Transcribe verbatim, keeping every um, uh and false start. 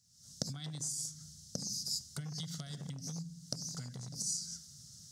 minus twenty-five into twenty-six.